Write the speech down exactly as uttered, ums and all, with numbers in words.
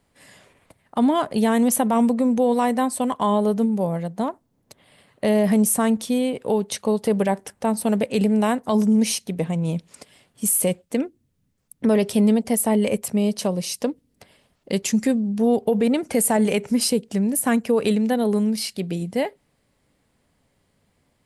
Ama yani mesela ben bugün bu olaydan sonra ağladım bu arada. Ee, hani sanki o çikolatayı bıraktıktan sonra bir elimden alınmış gibi hani hissettim. Böyle kendimi teselli etmeye çalıştım. E, çünkü bu o benim teselli etme şeklimdi. Sanki o elimden alınmış gibiydi.